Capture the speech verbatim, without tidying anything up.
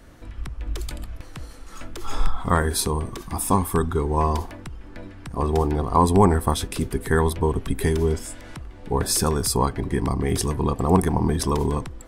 Alright, so I thought for a good while, I was wondering I was wondering if I should keep the Karil's bow to P K with or sell it so I can get my mage level up. And I want to get my mage level up